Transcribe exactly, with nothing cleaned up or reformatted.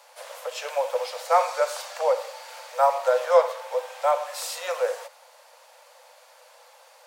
Почему? Потому что сам Господь нам дает, вот нам силы